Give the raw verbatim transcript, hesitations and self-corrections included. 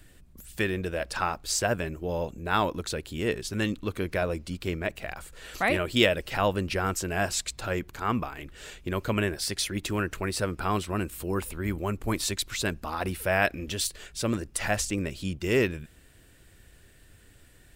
fit into that top seven. Well, now it looks like he is. And then look at a guy like D K Metcalf. Right. You know, he had a Calvin Johnson-esque type combine, you know, coming in at six three, two hundred twenty-seven pounds, running four three, one point six percent body fat, and just some of the testing that he did.